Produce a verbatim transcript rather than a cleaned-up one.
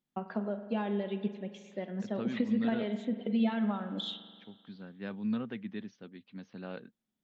alakalı yerlere gitmek isterim. E Mesela tabii Uffizi bunlara Galerisi diye bir yer varmış. çok güzel. Ya bunlara da gideriz tabii ki. Mesela